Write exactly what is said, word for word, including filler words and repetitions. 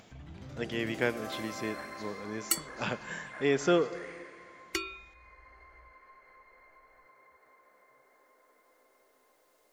Okay, we can't actually say it about this. Okay, so